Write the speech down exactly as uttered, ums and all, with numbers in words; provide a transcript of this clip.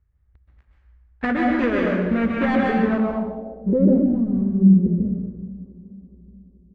Abicel me cal